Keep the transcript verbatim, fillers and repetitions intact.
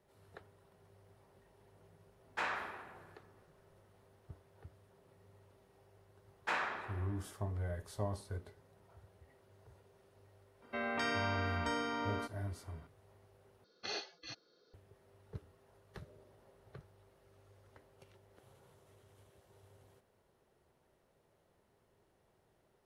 The roost from the exhausted. Let's answer.